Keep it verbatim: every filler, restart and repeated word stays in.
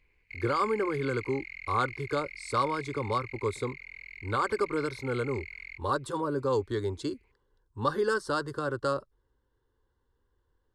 గ్రామీణ మహిళలకు ఆర్థిక, సామాజిక మార్పు కోసం నాటక ప్రదర్శనలను మాధ్యమాలుగా ఉపయోగించి మహిళా సాధికారత